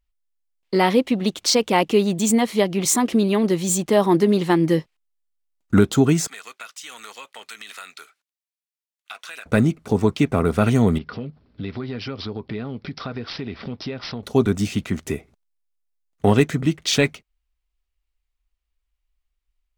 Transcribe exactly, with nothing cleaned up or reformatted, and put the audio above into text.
La République tchèque a accueilli dix-neuf virgule cinq millions de visiteurs en deux mille vingt-deux. Le tourisme est reparti en Europe en deux mille vingt-deux. Après la panique provoquée par le variant Omicron, les voyageurs européens ont pu traverser les frontières sans trop de difficultés. En République tchèque,